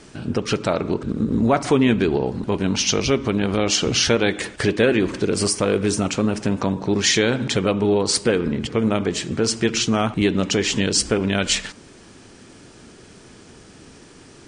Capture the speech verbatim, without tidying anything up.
do przetargu. Łatwo nie było, powiem szczerze, ponieważ szereg kryteriów, które zostały wyznaczone w tym konkursie, trzeba było spełnić. Powinna być bezpieczna i jednocześnie spełniać